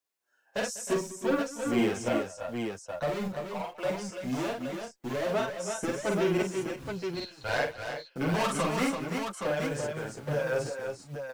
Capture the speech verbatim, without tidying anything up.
Es simple Vesa. Vesa. Coming complex here, labor serpentine serpentine right. Remote from the remote from the